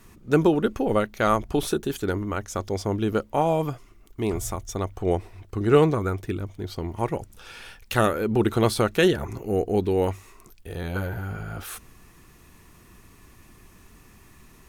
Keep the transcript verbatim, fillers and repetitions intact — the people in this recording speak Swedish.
Den borde påverka positivt i den bemärkelsen att de som har blivit av med insatserna på, på grund av den tillämpning som har rått kan, borde kunna söka igen och, och då eh,